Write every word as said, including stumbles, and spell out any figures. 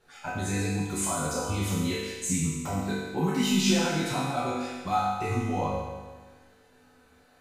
Hat mir sehr, sehr gut gefallen, also auch hier von mir sieben Punkte. Womit ich mich schwerer getan habe, war der Humor.